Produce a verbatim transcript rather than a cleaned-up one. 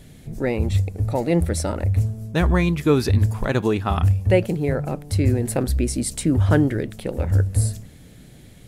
range called infrasonic. That range goes incredibly high. They can hear up to, in some species, two hundred kilohertz.